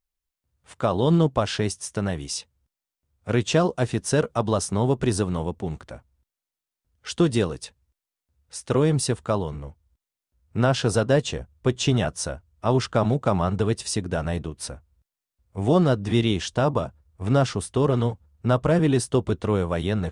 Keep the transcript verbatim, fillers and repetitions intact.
В колонну по шесть становись. Рычал офицер областного призывного пункта. Что делать? Строимся в колонну. Наша задача — подчиняться, а уж кому командовать всегда найдутся. Вон от дверей штаба в нашу сторону направили стопы трое военных